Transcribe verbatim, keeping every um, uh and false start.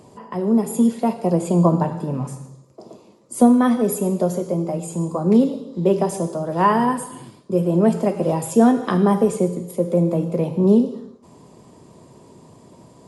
algunas cifras que recién compartimos. Son más de ciento setenta y cinco mil becas otorgadas desde nuestra creación a más de setenta y tres mil